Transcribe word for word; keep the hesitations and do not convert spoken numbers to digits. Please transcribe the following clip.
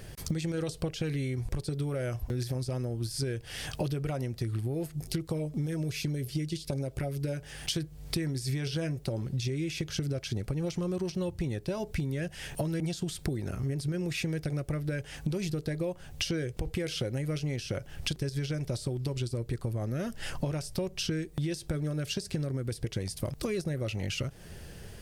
Myśmy rozpoczęli procedurę związaną z odebraniem tych lwów, tylko my musimy wiedzieć tak naprawdę, czy tym zwierzętom dzieje się krzywda, czy nie, ponieważ mamy różne opinie. Te opinie, one nie są spójne, więc my musimy tak naprawdę dojść do tego, czy po pierwsze, najważniejsze, czy te zwierzęta są dobrze zaopiekowane oraz to, czy jest spełnione wszystkie normy bezpieczeństwa. To jest najważniejsze.